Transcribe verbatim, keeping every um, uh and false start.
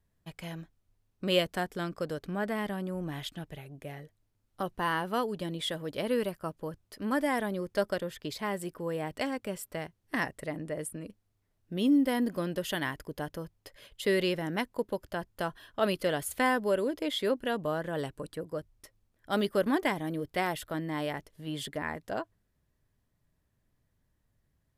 Nekem, méltatlankodott madáranyó másnap reggel. A páva ugyanis, ahogy erőre kapott, madáranyó takaros kis házikóját elkezdte átrendezni. Mindent gondosan átkutatott, csőrével megkopogtatta, amitől az felborult és jobbra-balra lepotyogott. Amikor madáranyó teáskannáját vizsgálta,